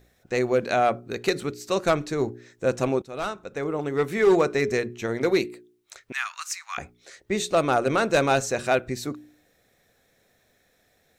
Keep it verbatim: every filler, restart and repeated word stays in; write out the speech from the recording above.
They would, uh, the kids would still come to the Talmud Torah, but they would only review what they did during the week. Now, let's see why.